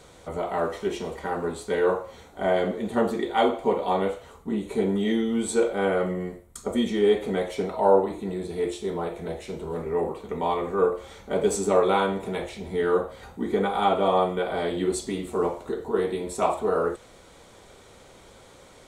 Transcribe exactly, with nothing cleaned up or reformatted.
of our traditional cameras there. Um, in terms of the output on it, we can use um, a V G A connection, or we can use a H D M I connection to run it over to the monitor. Uh, this is our LAN connection here. We can add on uh, U S B for upgrading software.